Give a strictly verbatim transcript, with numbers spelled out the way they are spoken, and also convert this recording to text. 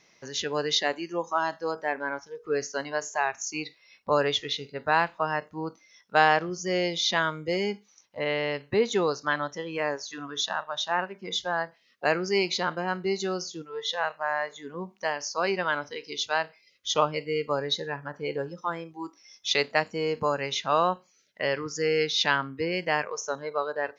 وزش باد شدید رخ خواهد داد. در مناطق کوهستانی و سردسیر بارش به شکل برف خواهد بود و روز شنبه بجز مناطقی از جنوب شرق و شرق کشور و روز یکشنبه هم بجز جنوب شرق و جنوب در سایر مناطق کشور شاهد بارش رحمت الهی خواهیم بود. شدت بارش ها روز شنبه در استان‌های واقع در